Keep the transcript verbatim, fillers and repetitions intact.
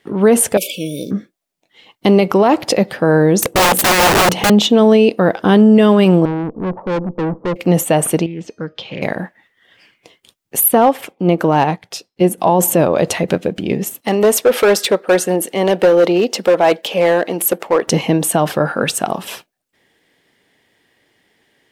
risk of harm. And neglect occurs when someone intentionally or unknowingly withholds basic necessities or care. Self-neglect is also a type of abuse, and this refers to a person's inability to provide care and support to himself or herself.